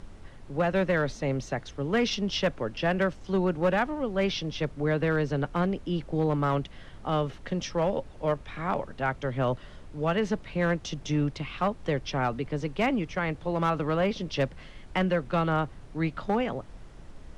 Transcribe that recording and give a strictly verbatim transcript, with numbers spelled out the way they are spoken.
Whether they're a same-sex relationship or gender fluid, whatever relationship where there is an unequal amount of control or power, Doctor Hill, what is a parent to do to help their child? Because, again, you try and pull them out of the relationship, and they're gonna recoil.